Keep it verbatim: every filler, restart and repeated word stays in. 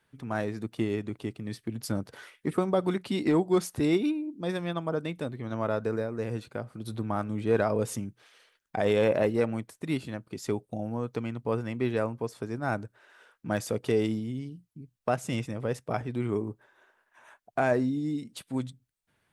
muito mais do que, do que aqui no Espírito Santo. E foi um bagulho que eu gostei, mas a minha namorada nem tanto, que minha namorada ela é alérgica a frutos do mar no geral, assim. Aí é, aí é muito triste, né? Porque se eu como, eu também não posso nem beijar ela, não posso fazer nada. Mas só que aí, paciência, né? Faz parte do jogo. Aí, tipo,